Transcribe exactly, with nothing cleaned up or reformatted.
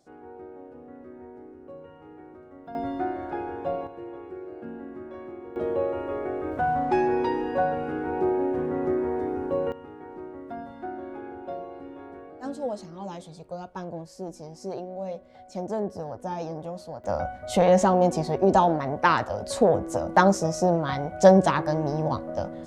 当初我想要来学习规划办公室，其实是因为前阵子我在研究所的学业上面，其实遇到蛮大的挫折，当时是蛮挣扎跟迷惘的。